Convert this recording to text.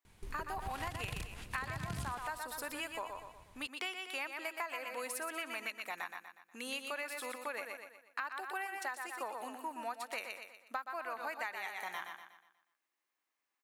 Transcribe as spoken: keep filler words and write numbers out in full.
ᱟᱫᱚ ᱚᱱᱟᱜᱮ ᱟᱞᱮ ᱦᱚᱸ ᱥᱟᱶᱛᱟ ᱥᱩᱥᱟᱹᱨᱤᱭᱟᱹ ᱠᱚ ᱢᱤᱫᱴᱮᱡ ᱠᱮᱢᱯ ᱞᱮᱠᱟᱞᱮ ᱵᱟᱹᱭᱥᱟᱹᱣ ᱞᱮ ᱢᱮᱱᱮᱫ ᱠᱟᱱᱟ᱾ ᱱᱤᱭᱟᱹ ᱠᱚᱨᱮ ᱥᱩᱨ ᱠᱚᱨᱮ ᱟᱛᱳ ᱠᱚᱨᱮᱱ ᱪᱟᱹᱥᱤ ᱠᱚ ᱩᱱᱠᱩ ᱢᱚᱸᱡᱽ ᱛᱮ ᱵᱟᱠᱚ ᱨᱚᱦᱚᱭ ᱫᱟᱲᱮᱭᱟᱜ ᱠᱟᱱᱟ᱾